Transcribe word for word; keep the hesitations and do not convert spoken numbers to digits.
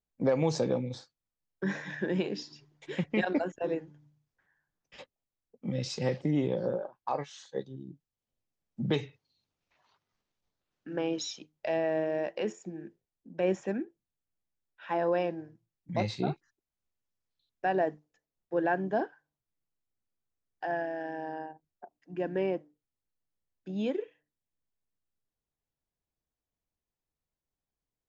جاموسة جاموسة. ماشي. يلا اسأل انت. ماشي، هاتي آه، حرف ال ب. ماشي. آه اسم باسم. حيوان بطة. ماشي. بلد بولندا. آه جماد بير.